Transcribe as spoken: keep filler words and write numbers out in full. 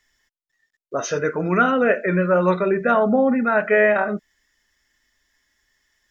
La sede comunale è nella località omonima che è